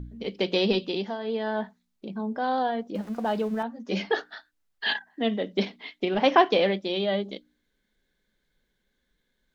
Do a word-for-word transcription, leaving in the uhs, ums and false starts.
Chị, chị thì chị hơi ờ, chị không có chị không có bao dung lắm chị nên là chị chị thấy khó chịu rồi chị, ờ, chị